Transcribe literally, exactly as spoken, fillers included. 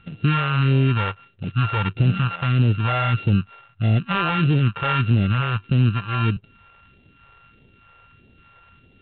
hearing me, the, like you said, attention span is less, and, and other words of encouragement, other things that we would